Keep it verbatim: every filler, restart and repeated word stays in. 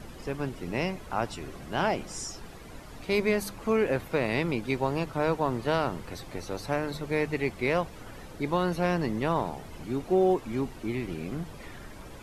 세븐틴의 아주 나이스. 케이비에스 쿨 에프엠 이기광의 가요광장 계속해서 사연 소개해드릴게요. 이번 사연은요 육오육일 님